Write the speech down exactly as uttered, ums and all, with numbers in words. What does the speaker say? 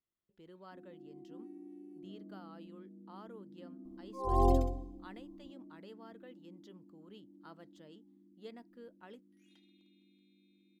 பெறுவார்கள் என்றும், தீர்க்க ஆயுள், ஆரோக்கியம், ஐஸ்வர்யம் அனைத்தையும் அடைவார்கள் என்றும் கூறி அவற்றை எனக்கு அளி